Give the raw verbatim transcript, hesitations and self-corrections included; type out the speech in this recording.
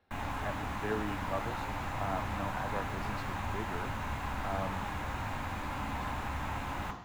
at varying levels, um, you know, as our business was bigger. Um,